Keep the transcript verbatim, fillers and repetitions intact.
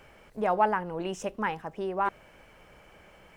เดี๋ยววันหลังหนูรีเช็คใหม่ค่ะพี่ว่า